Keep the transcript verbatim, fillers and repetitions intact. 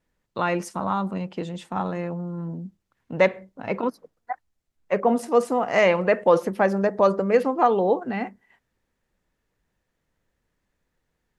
Lá eles falavam, e aqui a gente fala, é um. um dep- É como se, é como se fosse um, é, um depósito. Você faz um depósito do mesmo valor, né?